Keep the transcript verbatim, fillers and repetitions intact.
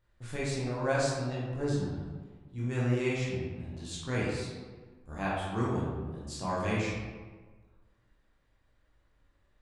facing arrest and imprisonment, humiliation and disgrace, perhaps ruin and starvation.